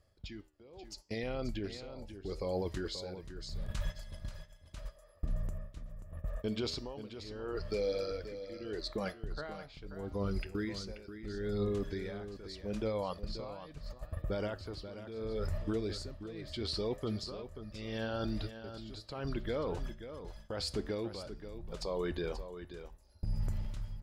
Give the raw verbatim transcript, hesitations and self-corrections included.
that you've built and yourself with all of your settings. In just a moment just here, the computer is going to crash, and we're going to reset through the access window on the side. That access window really simply just opens up, and it's just time to go. Press the go button. That's all we do.